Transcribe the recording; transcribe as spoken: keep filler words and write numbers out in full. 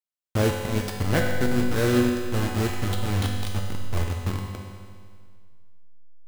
making its connection very so good.